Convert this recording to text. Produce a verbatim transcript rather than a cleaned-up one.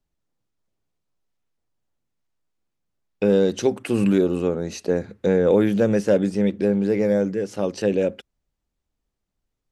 Ee, çok tuzluyoruz onu işte. Ee, o yüzden mesela biz yemeklerimize genelde salçayla yaptık.